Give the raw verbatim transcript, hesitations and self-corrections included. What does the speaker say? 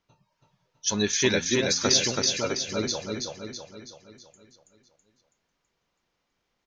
J'en ai fait la démonstration à la suite.